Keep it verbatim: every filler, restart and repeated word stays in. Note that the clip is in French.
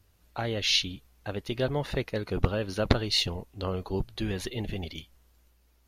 Hayashi avait également fait quelques brèves apparitions dans le groupe Do As Infinity.